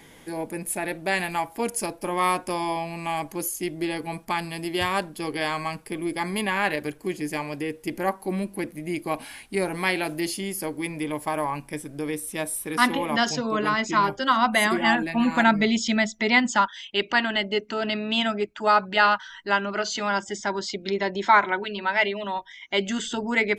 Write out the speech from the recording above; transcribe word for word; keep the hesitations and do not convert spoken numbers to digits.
Devo pensare bene, no, forse ho trovato un possibile compagno di viaggio che ama anche lui camminare, per cui ci siamo detti, però comunque ti dico, io ormai l'ho deciso, quindi lo farò anche se dovessi essere Anche sola, da appunto sola, continuo esatto. No, vabbè, sì, a è comunque una allenarmi. bellissima esperienza e poi non è detto nemmeno che tu abbia l'anno prossimo la stessa possibilità di farla, quindi magari uno è giusto pure che